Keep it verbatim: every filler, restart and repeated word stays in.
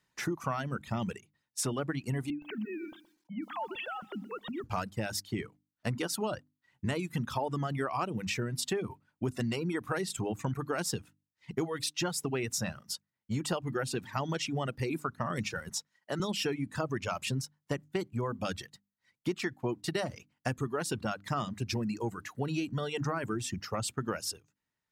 True crime or comedy, celebrity interviews, you call the shots on what's in your podcast queue. And guess what? Now you can call them on your auto insurance too with the Name Your Price tool from Progressive. It works just the way it sounds. You tell Progressive how much you want to pay for car insurance, and they'll show you coverage options that fit your budget. Get your quote today at Progressive dot com to join the over twenty-eight million drivers who trust Progressive.